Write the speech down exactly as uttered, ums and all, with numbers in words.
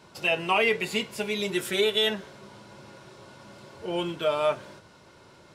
Der neue Besitzer will in die Ferien und äh,